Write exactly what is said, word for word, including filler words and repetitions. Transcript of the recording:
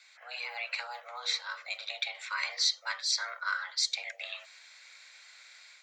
We have recovered most of edited files, but some are still being